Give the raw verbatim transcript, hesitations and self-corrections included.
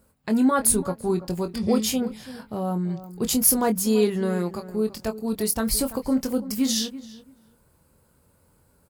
анимацию какую-то, вот mm-hmm. очень, эм, очень самодельную, какую-то такую, то есть там все в каком-то вот движ...